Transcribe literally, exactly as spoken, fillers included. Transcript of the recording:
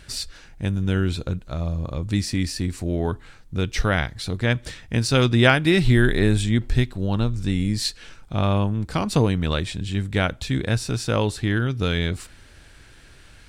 and then there's a, a V C C for the tracks, okay? And so the idea here is you pick one of these um, console emulations. You've got two S S Ls here, the